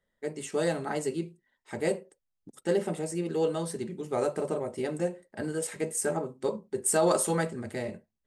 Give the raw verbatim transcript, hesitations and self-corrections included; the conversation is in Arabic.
الحاجات دي شويه، انا عايز اجيب حاجات مختلفه، مش عايز اجيب اللي هو الماوس اللي بيبوظ بعدها بثلاث اربع ايام ده، لان ده الحاجات دي الصراحه بت- بتسوق سمعه المكان.